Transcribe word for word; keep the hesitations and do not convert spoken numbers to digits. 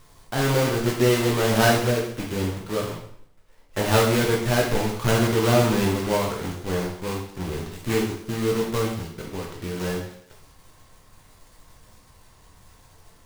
I remember the day when my hind leg began to grow, and how the other tadpoles clambered around me in the water and swam close to me to steal the three little bunches that were to be led.